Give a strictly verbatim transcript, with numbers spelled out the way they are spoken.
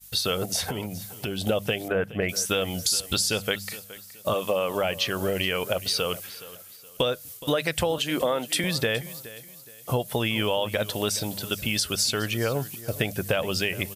episodes. I mean, there's nothing that makes them specific of a Rideshare Rodeo episode. But like I told you on Tuesday, hopefully you all got to listen to the piece with Sergio. I think that that was a